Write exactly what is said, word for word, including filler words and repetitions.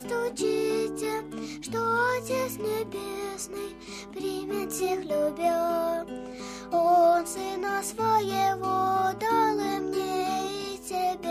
Стучите, что Отец Небесный примет всех любя. Он Сына Своего дал и мне, и тебе.